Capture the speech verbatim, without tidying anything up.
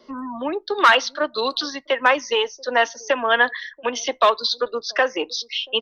muito mais produtos e ter mais êxito nessa Semana Municipal dos Produtos Caseiros.